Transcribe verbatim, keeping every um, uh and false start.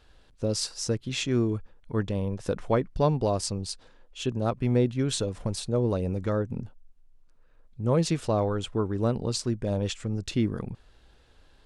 Thus Sekishiu ordained that white plum blossoms should not be made use of when snow lay in the garden. Noisy flowers were relentlessly banished from the tea room.